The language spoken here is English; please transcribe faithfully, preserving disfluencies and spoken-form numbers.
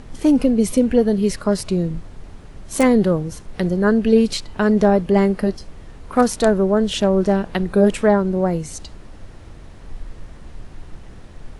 Nothing can be simpler than his costume. Sandals, and an unbleached, undyed blanket, crossed over one shoulder and girt round the waist.